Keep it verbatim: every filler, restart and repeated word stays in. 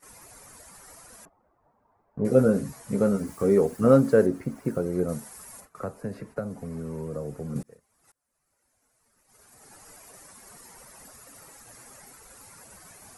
이거는 이거는 거의 오만 원짜리 피티 가격이랑 같은 식단 공유라고 보면 돼.